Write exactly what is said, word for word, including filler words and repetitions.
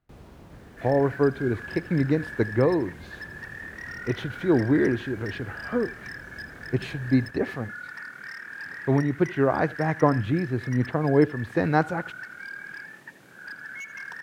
Paul referred to it as kicking against the goads. It should feel weird. It should, it should hurt. It should be different. But when you put your eyes back on Jesus and you turn away from sin, that's actually